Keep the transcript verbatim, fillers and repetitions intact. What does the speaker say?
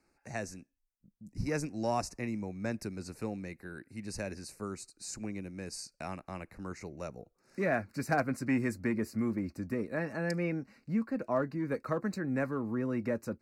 hasn't he hasn't lost any momentum as a filmmaker. He just had his first swing and a miss on on a commercial level. Yeah, just happens to be his biggest movie to date. And, and I mean, you could argue that Carpenter never really gets a